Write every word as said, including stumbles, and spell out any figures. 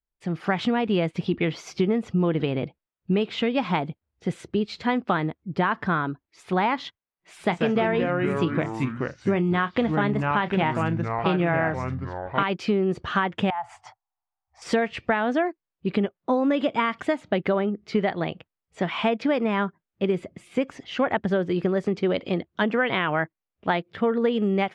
some fresh new ideas to keep your students motivated. Make sure you head to speechtimefun.com slash secondary, secondary secrets. secrets. You're not going to find this podcast find this in your iTunes podcast search browser. You can only get access by going to that link. So head to it now. It is six short episodes that you can listen to it in under an hour, like totally Netflix